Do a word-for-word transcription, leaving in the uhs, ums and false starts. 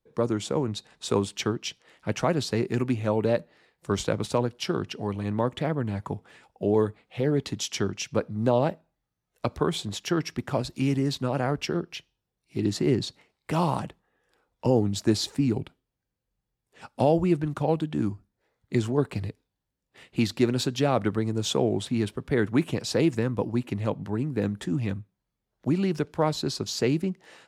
Brother so-and-so's church, I try to say it'll be held at First Apostolic Church or Landmark Tabernacle or Heritage Church, but not a person's church, because it is not our church. It is his. God owns this field. All we have been called to do is work in it. He's given us a job to bring in the souls he has prepared. We can't save them, but we can help bring them to him. We leave the process of saving